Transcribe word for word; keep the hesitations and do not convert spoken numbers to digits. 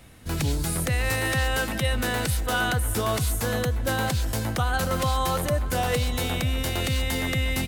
Bu sevgimiz fasosida parvoz etaylik.